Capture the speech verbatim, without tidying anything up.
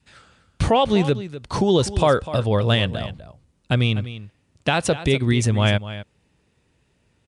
Probably, Probably the, the coolest, coolest part, part of Orlando. Orlando. I mean, I mean that's, that's a big, a big reason, reason why I'm...